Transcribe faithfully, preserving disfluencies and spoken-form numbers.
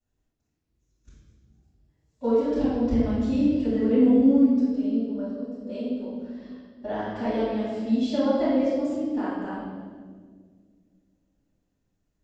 Hoje eu trago um tema aqui que eu demorei muito tempo, mas muito tempo, pra cair a minha ficha ou até mesmo aceitar, tá?